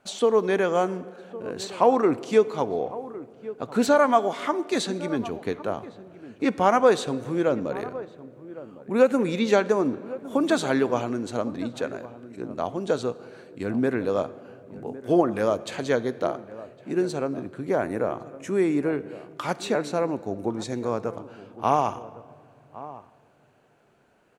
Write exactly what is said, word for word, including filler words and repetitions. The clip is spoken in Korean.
닷소로 내려간 사울을 기억하고 그 사람하고 함께 섬기면 좋겠다. 이게 바나바의 성품이란 말이에요. 우리 같으면 일이 잘 되면 혼자 살려고 하는 사람들이 있잖아요. 나 혼자서 열매를 내가 뭐 공을 내가 차지하겠다. 이런 사람들이 그게 아니라 주의 일을 같이 할 사람을 곰곰이 생각하다가 아